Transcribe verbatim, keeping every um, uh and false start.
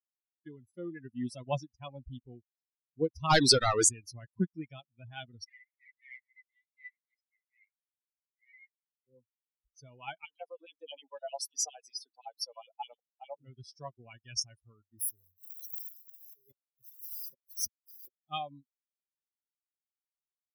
doing phone interviews, I wasn't telling people what time zone I was in, so I quickly got in the habit of... So I, I've never lived in anywhere else besides Eastern Time, so I, I don't I don't know the struggle I guess I've heard before. Um,